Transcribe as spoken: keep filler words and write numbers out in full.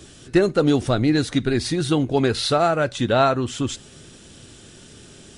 setenta mil famílias que precisam começar a tirar o sustento.